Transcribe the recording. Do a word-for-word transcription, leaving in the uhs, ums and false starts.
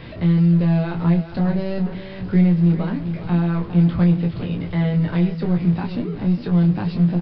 And uh, I started Green Is the New Black uh, in twenty fifteen, and I used to work in fashion. I used to run fashion festivals.